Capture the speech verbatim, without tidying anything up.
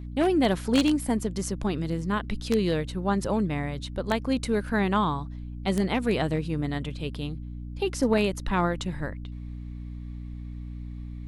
Knowing that a fleeting sense of disappointment is not peculiar to one's own marriage, but likely to occur in all, as in every other human undertaking, takes away its power to hurt.